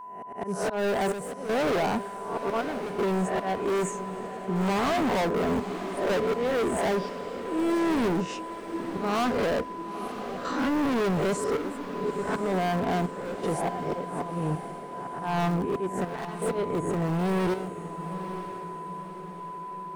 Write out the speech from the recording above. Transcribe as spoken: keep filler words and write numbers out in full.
And so, as I said earlier, one of the things that is mind-boggling that there is a huge market, hungry investors who come along and purchase that debt from you. Um, it's an asset, it's an annuity.